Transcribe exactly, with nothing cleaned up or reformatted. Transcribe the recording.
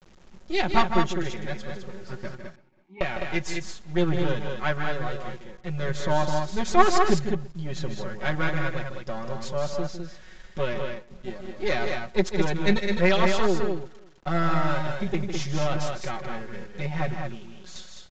Yeah, Pop Quiz Chicken, that's what it is. Okay. Yeah, it's, it's really good. I really like it. And their sauce, their sauce could, could use some work. I'd rather have like McDonald's sauces, but yeah, yeah, it's good. And, and they also, uh, I think they just got rid of it. They had wings.